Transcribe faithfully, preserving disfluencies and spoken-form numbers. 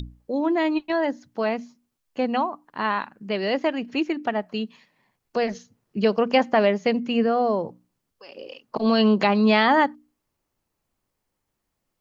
un año después que no, ah, debió de ser difícil para ti, pues yo creo que hasta haber sentido eh, como engañada